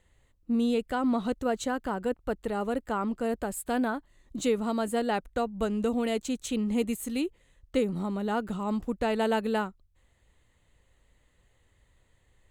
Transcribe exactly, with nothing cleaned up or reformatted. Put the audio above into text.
मी एका महत्त्वाच्या कागदपत्रावर काम करत असताना जेव्हा माझा लॅपटॉप बंद होण्याची चिन्हे दिसली तेव्हा मला घाम फुटायला लागला.